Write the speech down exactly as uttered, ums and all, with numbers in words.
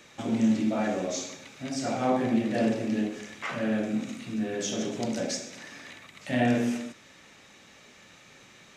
community bylaws. And so how can we embed it in the, um, in the social context? And